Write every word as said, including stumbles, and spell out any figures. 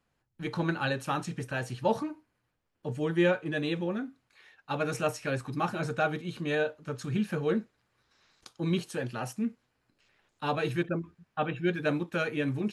Wir kommen alle zwanzig bis dreißig Wochen, obwohl wir in der Nähe wohnen. Aber das lässt sich alles gut machen. Also da würde ich mir dazu Hilfe holen, um mich zu entlasten. Aber ich würde, aber ich würde der Mutter ihren Wunsch